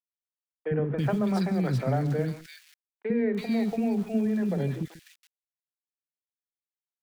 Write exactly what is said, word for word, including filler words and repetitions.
Pero pensando más en el restaurante, ¿qué, cómo, cómo, cómo viene para ti?